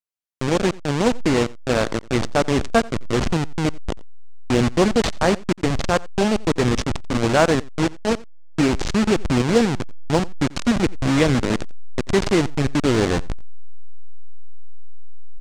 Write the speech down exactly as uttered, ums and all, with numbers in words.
no reconoce esta, este estado estático, es un flujo. Y entonces hay que pensar cómo podemos estimular el flujo que sigue fluyendo, no que sigue fluyendo. Ese es el sentido de esto.